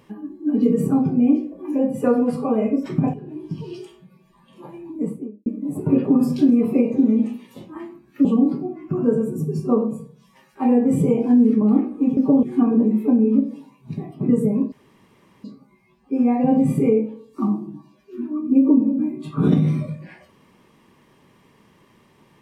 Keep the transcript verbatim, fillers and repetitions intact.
a direção também, agradecer aos meus colegas que participaram desse, desse percurso que me é feito, né, junto com todas essas pessoas. Agradecer a minha irmã, e com o nome da minha família, que está aqui presente. E agradecer ao meu amigo, meu médico.